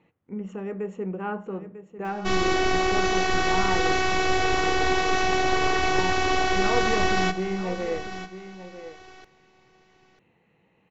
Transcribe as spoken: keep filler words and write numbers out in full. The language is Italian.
Mi sarebbe sembrato dargli il colpo finale. È ovvio che in genere